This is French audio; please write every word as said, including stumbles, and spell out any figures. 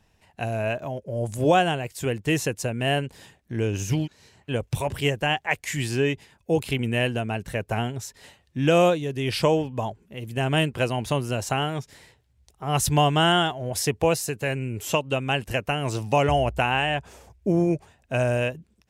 Euh, on, on voit dans l'actualité cette semaine le zoo, le propriétaire accusé au criminel de maltraitance. Là, il y a des choses, bon, évidemment, une présomption d'innocence. En ce moment, on ne sait pas si c'était une sorte de maltraitance volontaire ou euh,